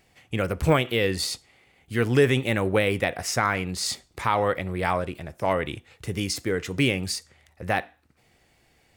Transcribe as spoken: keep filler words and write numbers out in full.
You know, the point is you're living in a way that assigns power and reality and authority to these spiritual beings that